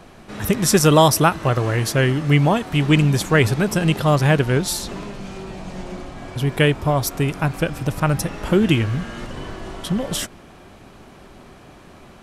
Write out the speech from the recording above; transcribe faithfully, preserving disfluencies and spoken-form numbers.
I think this is the last lap, by the way, so we might be winning this race. I don't see any cars ahead of us as we go past the advert for the Fanatec podium. So I'm not sure.